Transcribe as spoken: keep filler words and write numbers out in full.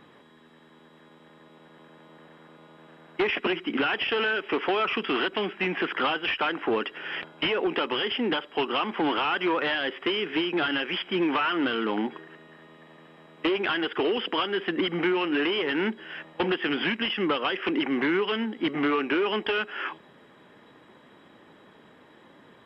Hier spricht die Leitstelle für Feuerschutz und Rettungsdienst des Kreises Steinfurt. Wir unterbrechen das Programm vom Radio R S T wegen einer wichtigen Warnmeldung. Wegen eines Großbrandes in Ibbenbüren-Lehen kommt es im südlichen Bereich von Ibbenbüren, Ibbenbüren-Dörente